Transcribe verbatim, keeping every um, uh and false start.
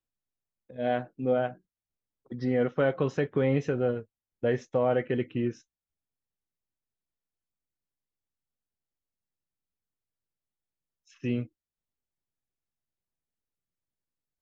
É, não é? O dinheiro foi a consequência da, da história que ele quis. Sim,